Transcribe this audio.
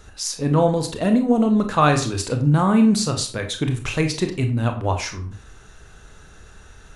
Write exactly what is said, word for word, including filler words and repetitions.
And almost anyone on Mackay's list of nine suspects could have placed it in that washroom.